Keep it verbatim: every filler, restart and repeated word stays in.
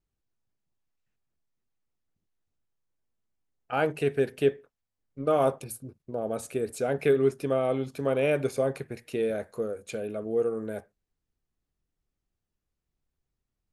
Anche perché, no, te- no, ma scherzi, anche l'ultima l'ultimo aneddoto, anche perché, ecco, cioè, il lavoro non è